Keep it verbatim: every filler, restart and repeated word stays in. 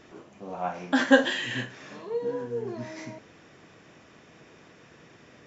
Lie.